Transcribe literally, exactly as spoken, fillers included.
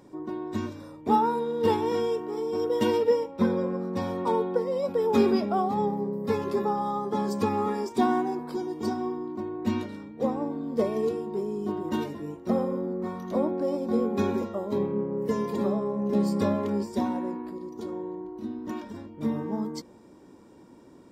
One day, baby, baby, oh, oh, baby, baby, oh, think of all the stories that I could have told. One day, baby, baby, oh, oh, baby, baby, oh, think of all the stories that I could have told. No more